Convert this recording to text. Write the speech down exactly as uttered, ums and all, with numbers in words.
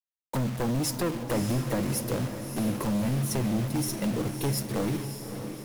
Komponisto kaj gitaristo, li komence ludis en orkestroj.